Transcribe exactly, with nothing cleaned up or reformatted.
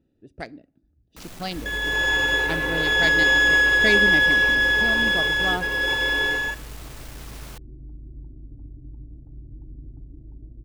She was pregnant. She claimed it. I'm really pregnant. It's crazy. My parents are going to kill me, blah, blah, blah.